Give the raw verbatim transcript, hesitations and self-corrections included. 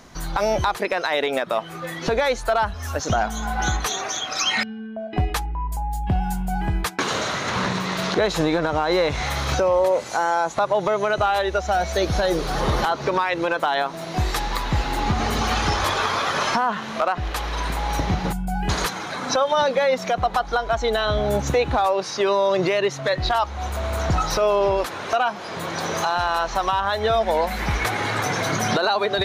ang African eye ring na to. So guys, tara, let's tayo. Guys, hindi ko na kaya eh. So, uh, stop over muna tayo dito sa steak side at kumain muna tayo. Ha, tara. So mga guys, katapat lang kasi ng steakhouse yung Jerry's Pet Shop. So, tara, uh, samahan nyo ako. Dalawin ulit.